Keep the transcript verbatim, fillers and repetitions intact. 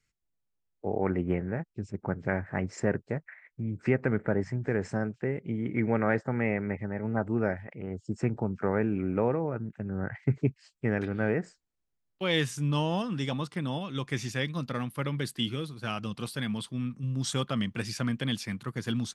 o leyenda que se encuentra ahí cerca. Y fíjate, me parece interesante y, y bueno, esto me, me genera una duda. Eh, ¿sí se encontró el loro en, en, en alguna vez? Pues no, digamos que no. Lo que sí se encontraron fueron vestigios. O sea, nosotros tenemos un, un museo también precisamente en el centro, que es el Museo